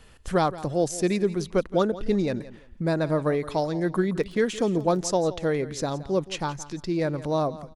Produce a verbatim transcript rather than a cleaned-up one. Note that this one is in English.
Throughout the whole city there was but one opinion. Men of every calling agreed that here shone the one solitary example of chastity and of love.